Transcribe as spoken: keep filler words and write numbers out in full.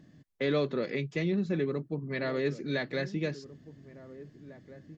El otro, ¿en qué año se celebró por primera vez la clásica